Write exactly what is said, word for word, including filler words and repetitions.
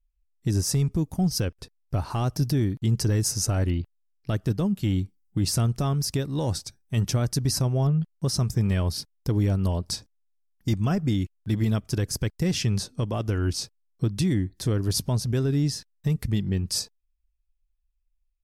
is a simple concept but hard to do in today's society. Like the donkey, we sometimes get lost and try to be someone or something else that we are not. It might be living up to the expectations of others or due to our responsibilities and commitments.